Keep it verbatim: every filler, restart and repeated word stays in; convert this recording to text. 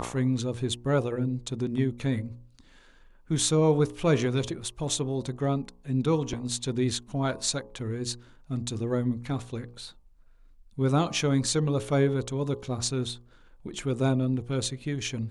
offerings of his brethren to the new king, who saw with pleasure that it was possible to grant indulgence to these quiet sectaries and to the Roman Catholics, without showing similar favour to other classes which were then under persecution.